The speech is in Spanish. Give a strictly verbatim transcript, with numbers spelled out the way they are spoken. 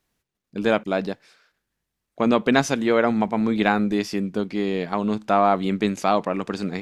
el de la playa. Cuando apenas salió era un mapa muy grande, siento que aún no estaba bien pensado para los personajes